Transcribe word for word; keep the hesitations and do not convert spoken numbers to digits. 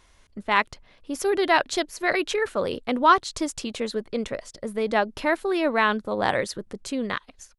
In fact, he sorted out chips very cheerfully and watched his teachers with interest as they dug carefully around the letters with the two knives.